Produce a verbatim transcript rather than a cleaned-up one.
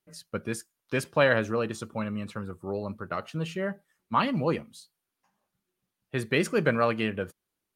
but this this player has really disappointed me in terms of role and production this year. Mayan Williams has basically been relegated to